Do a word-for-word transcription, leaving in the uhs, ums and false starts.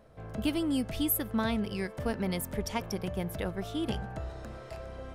giving you peace of mind that your equipment is protected against overheating.